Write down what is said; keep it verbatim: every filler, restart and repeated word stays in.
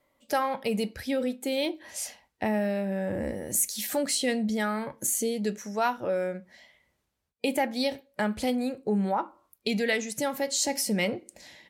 Du temps et des priorités, euh, ce qui fonctionne bien, c'est de pouvoir euh, établir un planning au mois et de l'ajuster en fait chaque semaine.